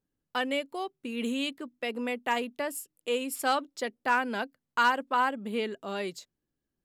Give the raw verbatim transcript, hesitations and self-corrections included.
अनेको पीढ़ीक पेगमेटाइट्स एहि सब चट्टानक आर पार भेल अछि।